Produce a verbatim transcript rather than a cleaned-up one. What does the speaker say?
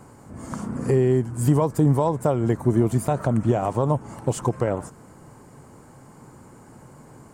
e di volta in volta le curiosità cambiavano, ho scoperto